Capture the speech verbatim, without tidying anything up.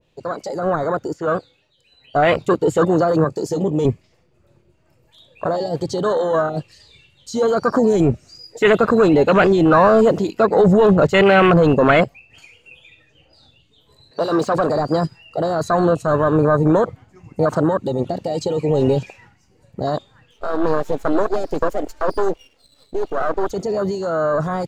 Các bạn chạy ra ngoài các bạn tự sướng. Đấy, chuột tự sướng cùng gia đình hoặc tự sướng một mình. Còn đây là cái chế độ uh, chia ra các khung hình, chia ra các khung hình để các bạn nhìn nó hiển thị các ô vuông ở trên uh, màn hình của máy. Đây là mình xong phần cài đặt nhá. Còn đây là xong và mình vào hình mốt. Mình vào phần mốt để mình tắt cái chế độ khung hình đi. Đấy. À, mình vào phần mốt nhá thì có phần auto. Như của auto trên chiếc L G G hai